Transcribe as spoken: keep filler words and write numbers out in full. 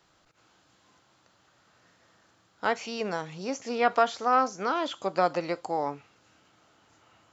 афина если я пошла знаешь куда далеко